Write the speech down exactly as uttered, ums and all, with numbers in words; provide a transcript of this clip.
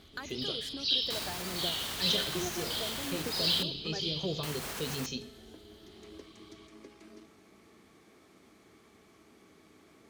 旋转，按下 X 键可以关闭 A C M 后方的推进器。